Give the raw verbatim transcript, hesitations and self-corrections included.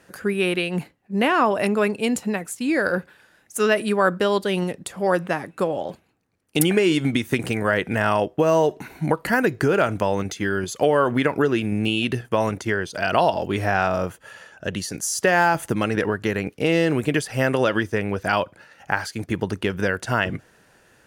creating now and going into next year so that you are building toward that goal. And you may even be thinking right now, well, we're kind of good on volunteers, or we don't really need volunteers at all. We have a decent staff, the money that we're getting in, we can just handle everything without asking people to give their time.